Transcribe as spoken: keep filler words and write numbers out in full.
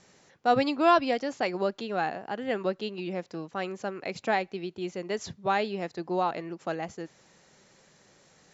But when you grow up you are just like working what other than working you have to find some extra activities and that's why you have to go out and look for lessons